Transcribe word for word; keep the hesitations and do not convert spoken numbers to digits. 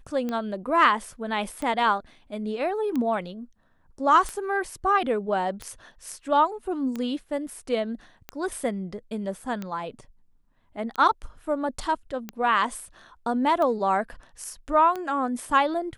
cling on the grass when I set out in the early morning, gossamer spider webs, strung from leaf and stem, glistened in the sunlight. And up from a tuft of grass, a meadowlark sprung on silent